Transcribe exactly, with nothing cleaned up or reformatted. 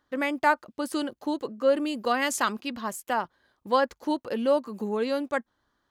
गॉवरमँटाक पसून खूब गरमी गोंया सामकी भाजता, वत खूब लोक घुंवळ येवन पड